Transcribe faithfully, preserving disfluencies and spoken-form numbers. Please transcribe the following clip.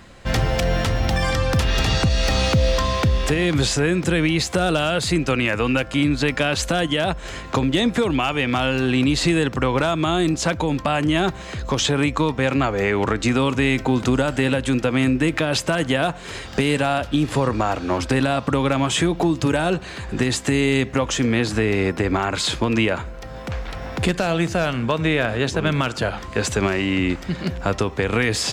Temps d'entrevista a la sintonia d'Onda quinze Castalla. Com ja informàvem a l'inici del programa, ens acompanya José Rico Bernabeu, regidor de Cultura de l'Ajuntament de Castalla, per a informar-nos de la programació cultural d'este pròxim mes de, de març. Bon dia. Què tal, Izan? Bon dia, ja estem en marxa. Ja estem ahí a tope. Res.